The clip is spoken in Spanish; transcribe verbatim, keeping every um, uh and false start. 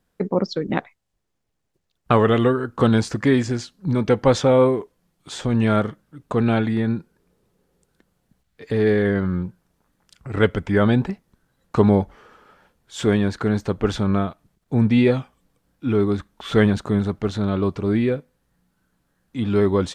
que por soñar. Ahora lo- con esto que dices, ¿no te ha pasado soñar con alguien em, repetidamente? Como sueñas con esta persona un día, luego sueñas con esa persona al otro día y luego al